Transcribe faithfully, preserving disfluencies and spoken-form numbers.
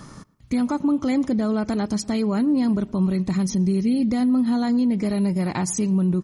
Tiongkok mengklaim kedaulatan atas Taiwan yang berpemerintahan sendiri dan menghalangi negara-negara asing mendukung